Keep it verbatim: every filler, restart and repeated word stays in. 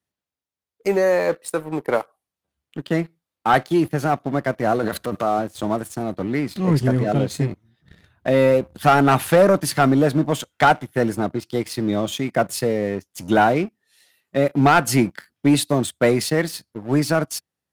είναι πιστεύω μικρά. Οκ. Okay. Άκη, θες να πούμε κάτι άλλο για αυτό τα, τις ομάδες της Ανατολής? Okay, έχεις κάτι άλλο εσύ? Ε, θα αναφέρω τις χαμηλές, μήπως κάτι θέλεις να πεις και έχεις σημειώσει, κάτι σε τσιγκλάει. Ε, Magic, Pistons, Pacers, Wizards,